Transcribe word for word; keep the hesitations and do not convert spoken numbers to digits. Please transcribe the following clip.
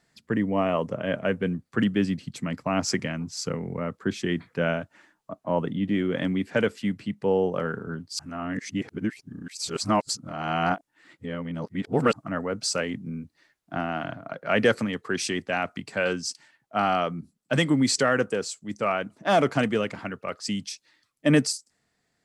It's pretty wild. I, I've been pretty busy teaching my class again, so I appreciate uh, all that you do. And we've had a few people, or uh, you know, we know on our website, and uh, I definitely appreciate that, because um, I think when we started this, we thought, ah, it'll kind of be like a hundred bucks each, and it's